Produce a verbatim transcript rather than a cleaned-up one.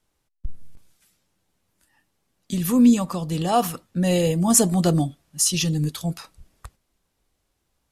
Il vomit encore des laves, mais moins abondamment, si je ne me trompe.